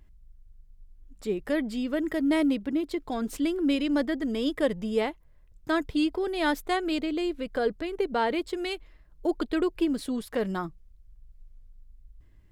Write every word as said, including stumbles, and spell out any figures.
जेकर जीवन कन्नै निभने च कौंसलिंग मेरी मदद नेईं करदी ऐ, तां ठीक होने आस्तै मेरे लेई विकल्पें दे बारे च में हुक्क धड़ुक्की मसूस करनां।